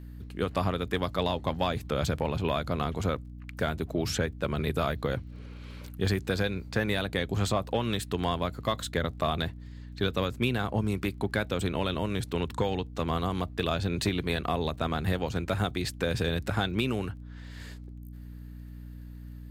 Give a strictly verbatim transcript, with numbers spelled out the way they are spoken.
jota harjoitettiin vaikka laukan vaihtoja Sepolla silloin aikanaan, kun se kääntyi kuusi seitsemän niitä aikoja. Ja sitten sen, sen jälkeen, kun sä saat onnistumaan vaikka kaksi kertaa ne sillä tavalla, että minä omin pikkukätösin olen onnistunut kouluttamaan ammattilaisen silmien alla tämän hevosen tähän pisteeseen, että hän minun